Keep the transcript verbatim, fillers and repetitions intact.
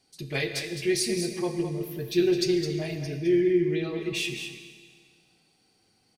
debate, addressing the problem of fragility remains a very real issue.